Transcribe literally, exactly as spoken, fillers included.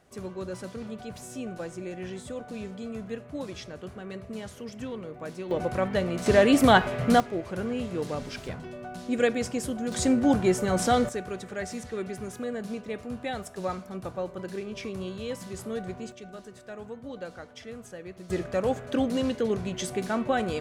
Этого года сотрудники ФСИН возили режиссерку Евгению Беркович, на тот момент не осужденную по делу об оправдании терроризма, на похороны ее бабушки. Европейский суд в Люксембурге снял санкции против российского бизнесмена Дмитрия Пумпянского. Он попал под ограничение ЕС весной две тысячи двадцать второго года как член Совета директоров трубной металлургической компании.